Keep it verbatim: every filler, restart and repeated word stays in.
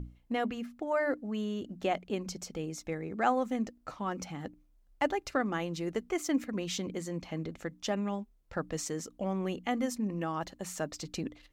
Now, before we get into today's very relevant content, I'd like to remind you that this information is intended for general purposes only and is not a substitute